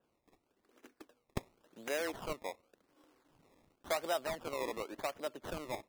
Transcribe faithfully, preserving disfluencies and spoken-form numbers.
Very simple. Talk about venting a little bit. We talked about the chin vent.